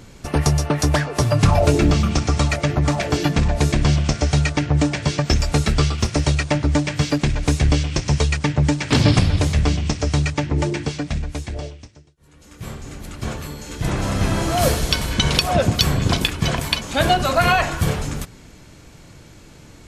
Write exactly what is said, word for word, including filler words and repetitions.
全都走开！